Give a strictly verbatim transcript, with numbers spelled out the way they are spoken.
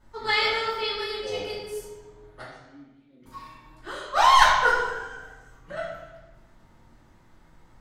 Bye, little family of chickens.